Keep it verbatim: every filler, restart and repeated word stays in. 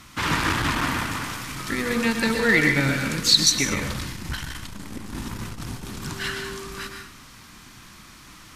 Really not that worried about it. Let's just go.